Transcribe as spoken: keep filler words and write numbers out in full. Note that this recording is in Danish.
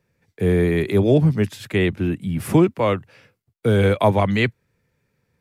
øh, Europamesterskabet i fodbold, øh, og var med